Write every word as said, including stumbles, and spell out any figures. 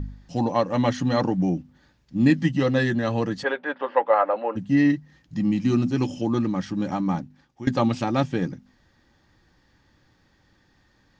kgolo a mashome a robong nnete ke yona eno ya hore tjhelete e tlo hlokahala mo ke dimilione tse lekgolo le mashome a mane ho etsa mohlala fela